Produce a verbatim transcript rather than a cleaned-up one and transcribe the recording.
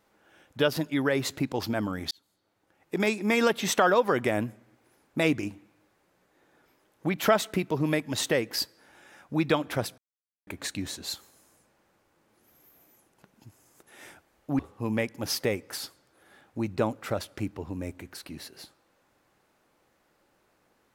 doesn't erase people's memories. It may, it may let you start over again, maybe. We trust people who make mistakes. We don't trust excuses. We who make mistakes. We don't trust people who make excuses.